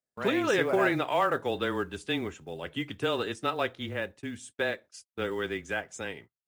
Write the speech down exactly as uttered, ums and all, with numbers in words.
Clearly, according to the article, they were distinguishable. Like, you could tell that it's not like he had two specs that were the exact same.